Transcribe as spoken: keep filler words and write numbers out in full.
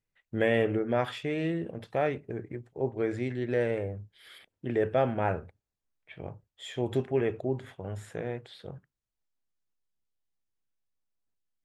Mais le marché, en tout cas, il- il- au Brésil, il est, il est pas mal, tu vois. Surtout pour les cours de français, tout ça.